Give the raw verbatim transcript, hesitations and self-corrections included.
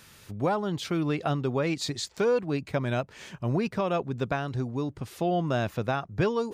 well and truly underway. It's its third week coming up, and we caught up with the band who will perform there for that. Billu